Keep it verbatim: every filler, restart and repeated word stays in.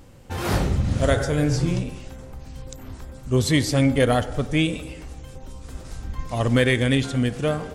Her Excellency, रूसी संघ के राष्ट्रपति और मेरे घनिष्ठ मित्र